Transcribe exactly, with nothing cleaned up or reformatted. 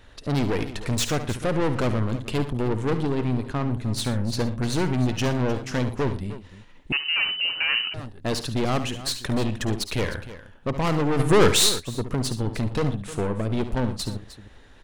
At any rate, to construct a federal government capable of regulating the common concerns and preserving the general tranquility as to the objects committed to its care, upon the reverse of the principle contended for by the opponents of it.